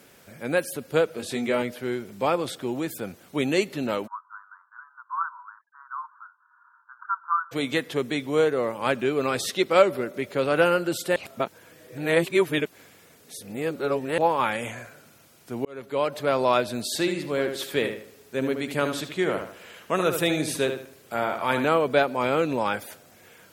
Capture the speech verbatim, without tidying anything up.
And that's the purpose in going through Bible school with them. We need to know what they mean. They're in the Bible. They're dead often. And sometimes we get to a big word, or I do, and I skip over it because I don't understand. But apply the Word of God to our lives and sees where it's fit, then we become secure. One of the things that uh, I know about my own life,